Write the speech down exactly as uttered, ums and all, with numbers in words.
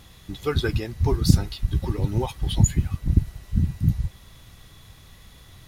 Une Volkswagen Polo cinq de couleur noire pour s'enfuir.